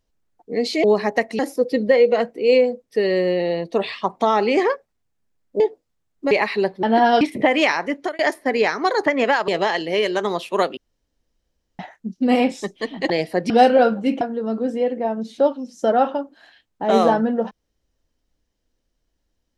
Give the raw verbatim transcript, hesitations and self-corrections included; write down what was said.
ماشي، وهتاكلي بس تبدأي بقى ايه ت- تروحي حاطاه عليها. بقى احلى انا دي السريعة، دي الطريقة السريعة. مرة تانية بقى بقى اللي هي اللي انا مشهورة بيها. ماشي، فدي جرب دي قبل ما جوزي يرجع من الشغل الصراحة، عايزة اه اعمل له